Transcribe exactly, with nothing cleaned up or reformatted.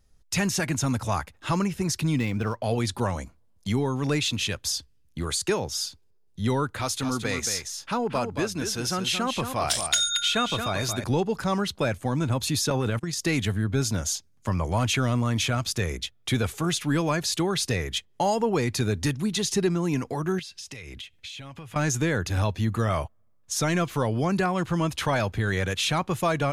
Ten seconds on the clock. How many things can you name that are always growing? Your relationships, your skills, your customer, customer base. base. How about, How about businesses, businesses on, on Shopify? Shopify? Shopify is the global commerce platform that helps you sell at every stage of your business. From the launch your online shop stage, to the first real-life store stage, all the way to the did we just hit a million orders stage. Shopify's there to help you grow. Sign up for a one dollar per month trial period at shopify dot